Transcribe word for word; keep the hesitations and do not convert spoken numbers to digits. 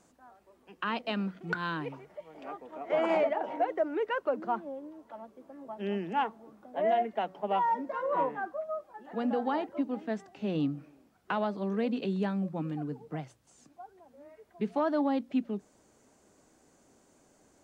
I am mine. When the white people first came, I was already a young woman with breasts. Before the white people